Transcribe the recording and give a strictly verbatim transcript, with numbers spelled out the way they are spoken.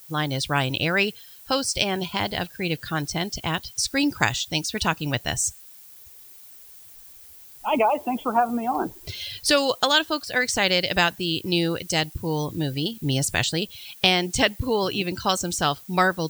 line is Ryan Arey, host and head of creative content at Screen Crush. Thanks for talking with us. Hi, guys. Thanks for having me on. So a lot of folks are excited about the new Deadpool movie, me especially, and Deadpool even calls himself Marvel